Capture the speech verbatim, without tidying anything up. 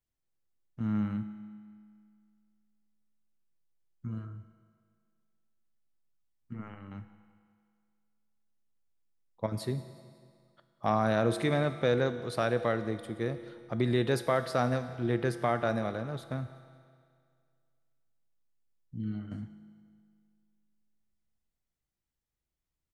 हम्म। हम्म। हम्म। कौन सी? हाँ यार, उसकी मैंने पहले सारे पार्ट देख चुके हैं। अभी लेटेस्ट पार्ट्स आने लेटेस्ट पार्ट आने वाला है ना उसका। हम्म।